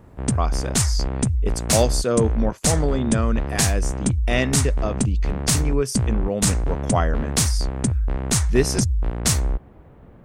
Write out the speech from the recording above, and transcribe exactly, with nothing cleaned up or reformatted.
process. It's also more formally known as the end of the continuous enrollment requirements. This is